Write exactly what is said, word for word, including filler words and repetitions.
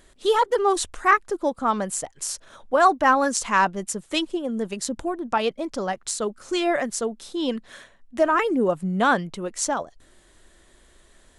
He had the most practical common sense, well-balanced habits of thinking and living supported by an intellect so clear and so keen that I knew of none to excel it.